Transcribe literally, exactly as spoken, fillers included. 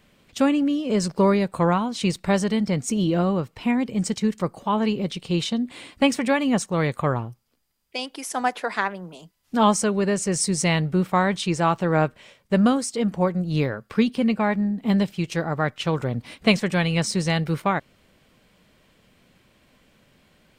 Joining me is Gloria Corral. She's president and C E O of Parent Institute for Quality Education. Thanks for joining us, Gloria Corral. Thank you so much for having me. Also with us is Suzanne Bouffard. She's author of The Most Important Year, Pre-Kindergarten and the Future of Our Children. Thanks for joining us, Suzanne Bouffard.